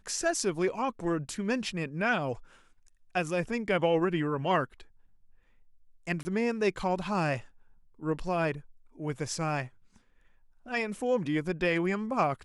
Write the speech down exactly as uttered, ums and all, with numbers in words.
excessively awkward to mention it now, as I think I've already remarked. And the man they called High replied with a sigh, I informed you the day we embarked.